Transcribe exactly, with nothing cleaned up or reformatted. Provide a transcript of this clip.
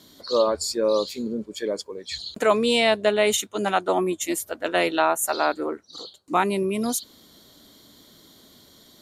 că ați fi în rând cu ceilalți colegi. Între o mie de lei și până la două mii cinci sute de lei la salariul brut. Bani în minus.